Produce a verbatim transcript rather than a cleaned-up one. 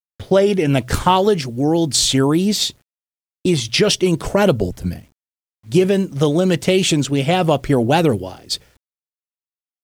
played in the College World Series is just incredible to me, given the limitations we have up here weather-wise.